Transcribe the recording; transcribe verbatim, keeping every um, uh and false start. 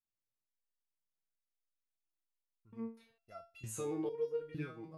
Hı hı. Ya Pisa'nın oraları biliyorum.